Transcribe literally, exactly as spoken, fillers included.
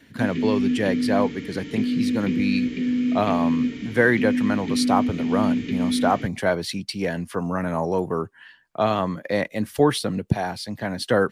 kind of blow the Jags out, because I think he's going to be um, very detrimental to stopping the run, you know, stopping Travis Etienne from running all over um, and, and force them to pass and kind of start